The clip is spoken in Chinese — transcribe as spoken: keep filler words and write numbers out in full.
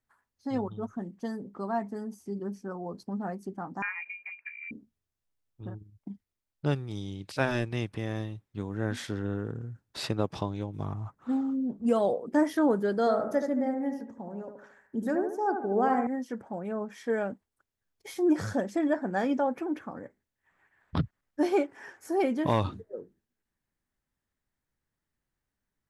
所以我就嗯很珍格外珍惜，就是我从小一起长大。对。嗯，那你在那边有认识新的朋友吗？嗯，有，但是我觉得在这边认识朋友，你觉得在国外认识朋友是，就是你很甚至很难遇到正常人，所以所以就是哦，